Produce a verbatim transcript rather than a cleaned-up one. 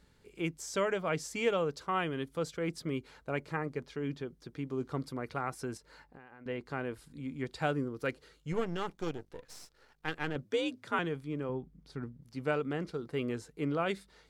It's sort of, I see it all the time, and it frustrates me that I can't get through to, to people who come to my classes, and they kind of, you, you're telling them, it's like, you are not good at this. And, and a big kind of, you know, sort of developmental thing is, in life,